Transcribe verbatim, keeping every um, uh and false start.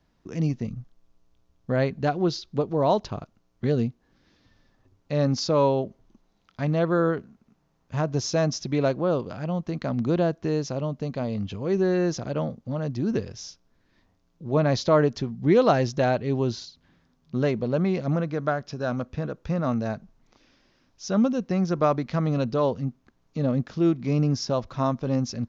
anything, right? That was what we're all taught, really. And so I never had the sense to be like, well, I don't think I'm good at this. I don't think I enjoy this. I don't want to do this. When I started to realize that, it was late. But let me, I'm going to get back to that. I'm going to pin a pin on that. Some of the things about becoming an adult, in, you know, include gaining self-confidence and